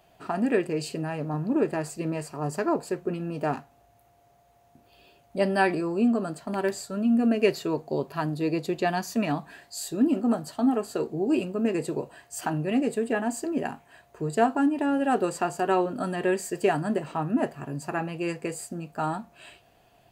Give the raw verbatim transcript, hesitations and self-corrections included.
하늘을 대신하여 만물을 다스리며 사자가 없을 뿐입니다. 옛날 여우임금은 천하를 순임금에게 주었고 단주에게 주지 않았으며 순임금은 천하로서 우임금에게 주고 상균에게 주지 않았습니다. 부자간이라 하더라도 사사로운 은혜를 쓰지 않는데 하물며 다른 사람에게겠습니까?